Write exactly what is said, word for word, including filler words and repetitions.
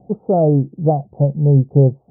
to say that technique of